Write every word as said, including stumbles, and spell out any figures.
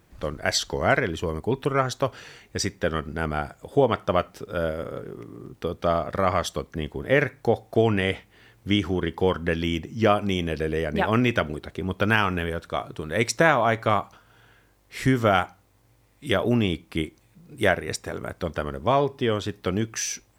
on S K R, eli Suomen kulttuurirahasto, ja sitten on nämä huomattavat äh, tota, rahastot, niin kuin Erkko, Kone, Vihuri, Kordelin ja niin edelleen, ja, niin on niitä muitakin, mutta nämä on ne, jotka tunne. Eikö tämä ole aika hyvä ja uniikki järjestelmä, että on tämmöinen valtio, sitten on yksi